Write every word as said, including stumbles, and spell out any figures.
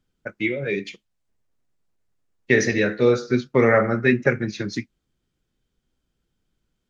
activa, de hecho, que sería todos estos programas de intervención